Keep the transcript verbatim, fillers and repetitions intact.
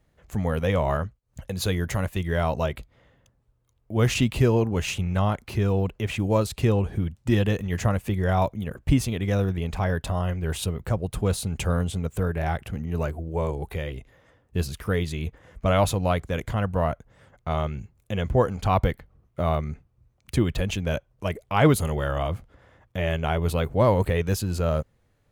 from where they are. And so you're trying to figure out, like, was she killed? Was she not killed? If she was killed, who did it? And you're trying to figure out, you know, piecing it together the entire time. There's some a couple twists and turns in the third act when you're like, whoa, okay, this is crazy. But I also like that it kind of brought um, an important topic um, to attention that, like, I was unaware of. And I was like, whoa, okay, this is uh,